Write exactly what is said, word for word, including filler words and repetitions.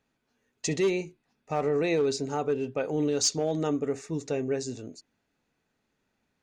Today, Parareo is inhabited by only a small number of full-time residents.